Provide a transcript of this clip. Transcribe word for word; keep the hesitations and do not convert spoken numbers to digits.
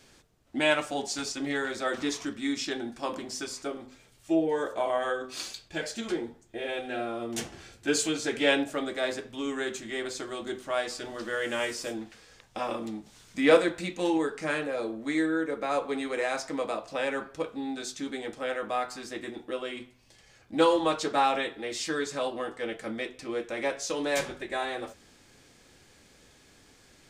manifold system here is our distribution and pumping system for our PEX tubing. And um, this was, again, from the guys at Blue Ridge, who gave us a real good price and were very nice. And um, the other people were kind of weird about when you would ask them about planter, putting this tubing in planter boxes. They didn't really know much about it, and they sure as hell weren't going to commit to it. I got so mad with the guy on the